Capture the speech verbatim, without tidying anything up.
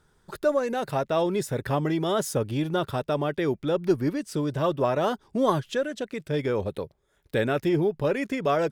પુખ્ત વયના ખાતાઓની સરખામણીમાં સગીરના ખાતા માટે ઉપલબ્ધ વિવિધ સુવિધાઓ દ્વારા હું આશ્ચર્યચકિત થઈ ગયો હતો. તેનાથી હું ફરીથી બાળક